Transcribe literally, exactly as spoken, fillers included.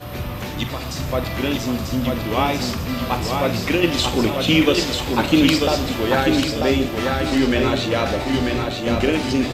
de participar de grandes individuais, participar de grandes coletivas, aqui no estado de Goiás, também fui homenageado, fui homenageado em grandes